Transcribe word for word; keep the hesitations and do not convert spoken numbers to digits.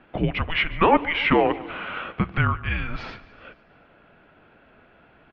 culture, we should not be shocked that there is